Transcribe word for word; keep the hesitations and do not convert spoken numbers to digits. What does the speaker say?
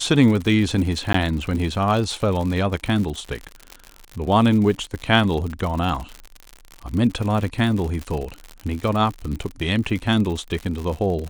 sitting with these in his hands when his eyes fell on the other candlestick, the one in which the candle had gone out. I meant to light a candle, he thought, and he got up and took the empty candlestick into the hall.